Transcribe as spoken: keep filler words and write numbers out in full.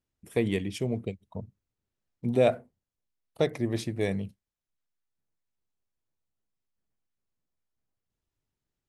تخيلي شو ممكن تكون. لا، فكري بشي ثاني.